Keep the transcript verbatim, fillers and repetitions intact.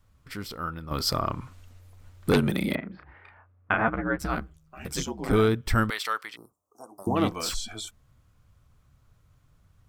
to earn in those um the mini games. I'm having a great time. I'm it's so a glad. good turn-based R P G. One of us has